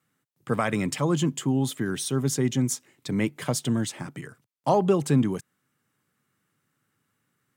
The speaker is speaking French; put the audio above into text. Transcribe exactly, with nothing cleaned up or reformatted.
providing intelligent tools for your service agents to make customers happier. All built into a